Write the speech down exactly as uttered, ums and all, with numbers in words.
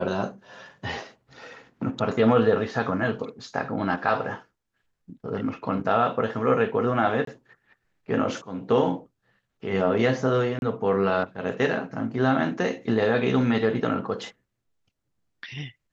¿verdad? Nos partíamos de risa con él, porque está como una cabra. Entonces nos contaba, por ejemplo, recuerdo una vez que nos contó que había estado yendo por la carretera tranquilamente y le había caído un meteorito en el coche.